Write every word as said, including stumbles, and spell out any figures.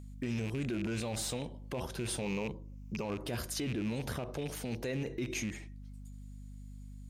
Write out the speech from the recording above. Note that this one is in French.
Une rue de Besançon porte son nom, dans le quartier de Montrapon-Fontaine-Écu.